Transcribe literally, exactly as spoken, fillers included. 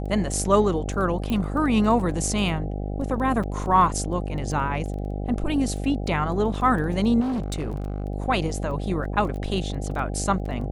Then the slow little turtle came hurrying over the sand, with a rather cross look in his eyes, and putting his feet down a little harder than he needed to, quite as though he were out of patience about something.